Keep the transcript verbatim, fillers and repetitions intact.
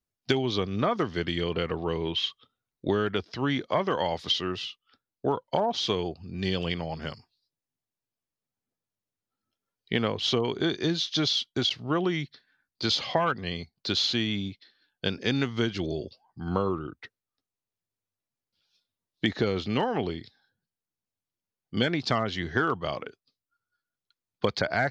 There was another video that arose where the three other officers were also kneeling on him. You know, so it, it's just, it's really disheartening to see an individual murdered. Because normally, many times you hear about it, but to